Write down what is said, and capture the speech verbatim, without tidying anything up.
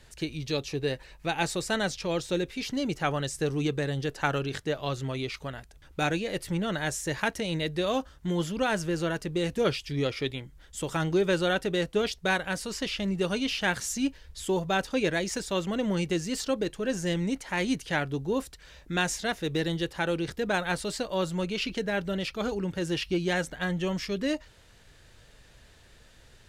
که ایجاد شده و اساساً از چهار سال پیش نمیتوانسته روی برنج تراریخته آزمایش کند. برای اطمینان از صحت این ادعا موضوع را از وزارت بهداشت جویا شدیم. سخنگوی وزارت بهداشت بر اساس شنیده‌های شخصی صحبت‌های رئیس سازمان محیط زیست را به طور ضمنی تایید کرد و گفت مصرف برنج تراریخته بر اساس آزمایشی که در دانشگاه علوم پزشکی یزد انجام شده